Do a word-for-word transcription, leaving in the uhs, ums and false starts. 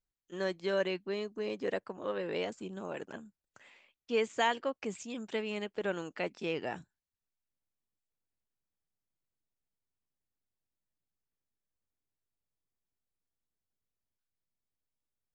No llore, güey, güey, llora como bebé, así no, ¿verdad? Que es algo que siempre viene pero nunca llega.